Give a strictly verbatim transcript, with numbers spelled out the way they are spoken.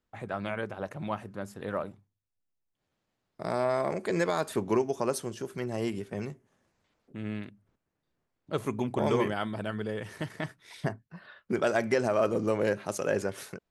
واحد او نعرض على كام واحد مثلا، ايه رأيك؟ آه ممكن نبعت في الجروب وخلاص ونشوف مين هيجي، فاهمني. امم افرض جم هو كلهم يا م... عم، هنعمل ايه؟ نبقى نأجلها بقى، نقول لهم ايه حصل، اي زفت.